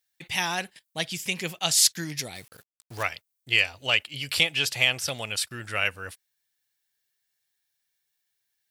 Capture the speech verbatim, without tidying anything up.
pad like you think of a screwdriver. Right. Yeah. Like you can't just hand someone a screwdriver if